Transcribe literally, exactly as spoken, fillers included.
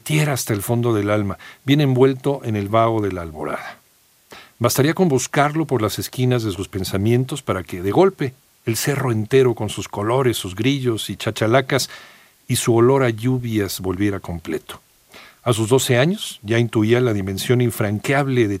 metiera hasta el fondo del alma, bien envuelto en el vaho de la alborada. Bastaría con buscarlo por las esquinas de sus pensamientos para que, de golpe, el cerro entero con sus colores, sus grillos y chachalacas y su olor a lluvias volviera completo. A sus doce años ya intuía la dimensión infranqueable de